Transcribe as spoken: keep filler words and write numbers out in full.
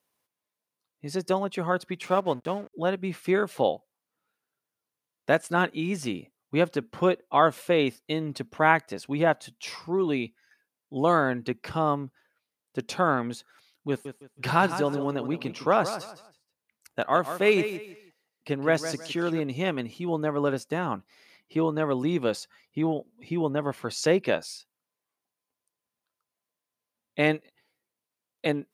He says, don't let your hearts be troubled. Don't let it be fearful. That's not easy. We have to put our faith into practice. We have to truly learn to come to terms with God's the only one that we can trust. That our faith can rest securely in Him, and He will never let us down. He will never leave us. He will, he will never forsake us. And, and